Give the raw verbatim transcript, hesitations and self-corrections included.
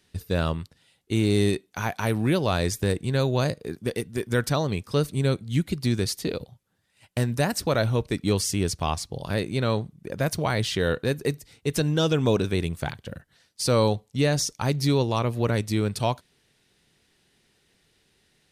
with them, it, I, I realized that, you know what, they're telling me, Cliff, you know, you could do this too. And that's what I hope that you'll see as possible. I, you know, that's why I share. It, it, it's another motivating factor. So yes, I do a lot of what I do and talk